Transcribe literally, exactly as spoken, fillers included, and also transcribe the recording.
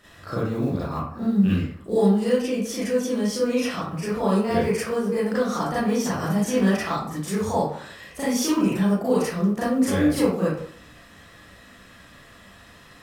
颗粒物的啊。嗯嗯，我们觉得这汽车进了修理厂之后，应该这车子变得更好，但没想到它进了厂子之后，在修理它的过程当中就会